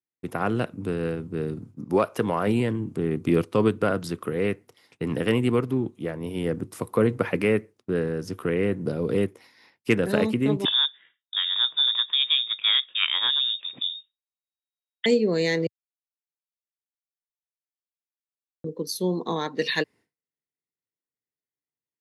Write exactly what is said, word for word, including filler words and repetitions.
بيتعلق ب... ب... بوقت معين، ب... بيرتبط بقى بذكريات. لان الاغاني دي برضو يعني هي بتفكرك بحاجات، بذكريات، باوقات كده. آه فاكيد انت. طبعًا. أيوه يعني أم كلثوم أو عبد الحليم.